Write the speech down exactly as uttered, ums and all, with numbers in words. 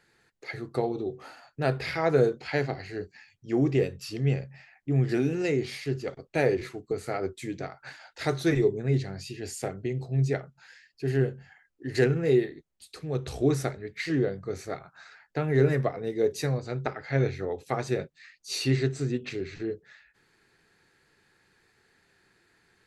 拍出高度。那他的拍法是由点及面，用人类视角带出哥斯拉的巨大。他最有名的一场戏是伞兵空降，就是人类通过投伞去支援哥斯拉。当人类把那个降落伞打开的时候，发现其实自己只是